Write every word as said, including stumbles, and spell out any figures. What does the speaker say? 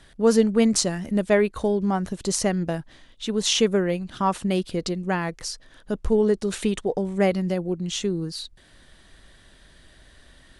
was in winter, in a very cold month of December. She was shivering, half naked, in rags. Her poor little feet were all red in their wooden shoes.